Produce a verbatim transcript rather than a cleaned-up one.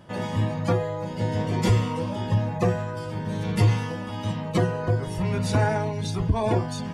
From the towns, the ports,